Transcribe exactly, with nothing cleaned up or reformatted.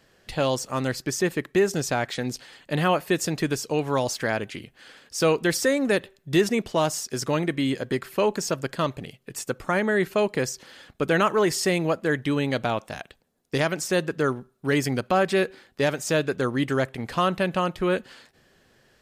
details on their specific business actions and how it fits into this overall strategy. So they're saying that Disney Plus is going to be a big focus of the company. It's the primary focus, but they're not really saying what they're doing about that. They haven't said that they're raising the budget. They haven't said that they're redirecting content onto it.